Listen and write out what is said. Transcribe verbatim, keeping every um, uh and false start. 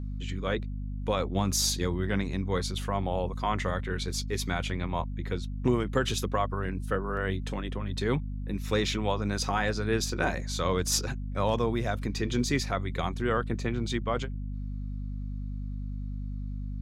you like. But once, you know, we're getting invoices from all the contractors, it's it's matching them up, because when we purchased the property in February twenty twenty-two, inflation wasn't as high as it is today. So it's, although we have contingencies, have we gone through our contingency budget?